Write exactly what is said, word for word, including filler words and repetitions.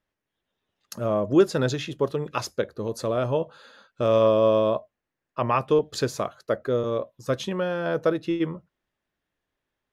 vůbec se neřeší sportovní aspekt toho celého a má to přesah. Tak začněme tady tím,